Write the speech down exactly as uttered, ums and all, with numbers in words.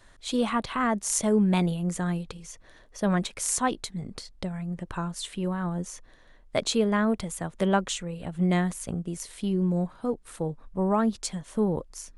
She had had so many anxieties, so much excitement during the past few hours, that she allowed herself the luxury of nursing these few more hopeful, brighter thoughts.